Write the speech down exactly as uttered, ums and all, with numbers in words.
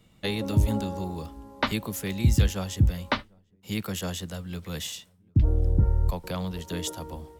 Caído ouvindo lua, rico feliz é o Jorge Ben, rico é o George W. Bush. Qualquer um dos dois tá bom.